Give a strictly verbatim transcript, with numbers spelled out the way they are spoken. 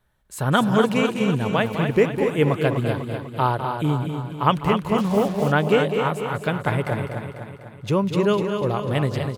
ᱥᱟᱱᱟᱢ ᱦᱚᱲᱜᱮ ᱤᱧ ᱱᱟᱯᱟᱭ ᱯᱷᱤᱰᱵᱮᱠ ᱠᱚ ᱮᱢ ᱟᱠᱟᱫᱤᱧᱟ ᱟᱨ ᱤᱧ ᱟᱢ ᱴᱷᱮᱱ ᱠᱷᱚᱱ ᱦᱚᱸ ᱚᱱᱟᱜᱮ ᱟᱸᱥ ᱟᱠᱟᱱ ᱛᱟᱦᱮᱸ ᱠᱟᱱᱟ ᱾ ᱡᱚᱢ ᱡᱤᱨᱟᱹᱣ ᱚᱲᱟᱜ ᱢᱮᱱᱮᱡᱟᱨ